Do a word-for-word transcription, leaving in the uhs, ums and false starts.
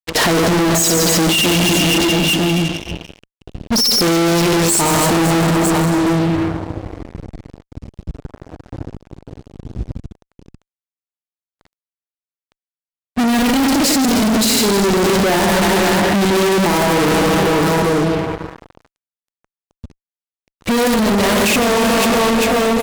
tightness or tension. Just breathe, soften, soften. To the breath in your body, feeling the natural